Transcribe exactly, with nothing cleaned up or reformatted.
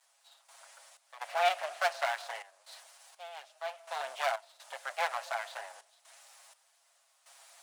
And if we confess our sins, He is faithful and just to forgive us our sins